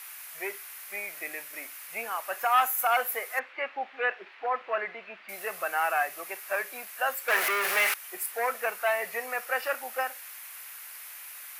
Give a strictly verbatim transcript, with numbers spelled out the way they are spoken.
With speed delivery. जी हाँ, पचास साल से एसके कुकवेयर एक्सपोर्ट क्वालिटी की चीजें बना रहा है, जो कि तीस प्लस कंट्रीज में एक्सपोर्ट करता है, जिनमें प्रेशर कुकर,